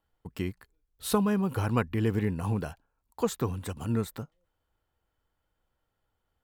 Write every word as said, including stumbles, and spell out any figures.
Cake समयमा घरमा delivery नहुँदा कस्तो हुन्छ भन्नुहोस् त?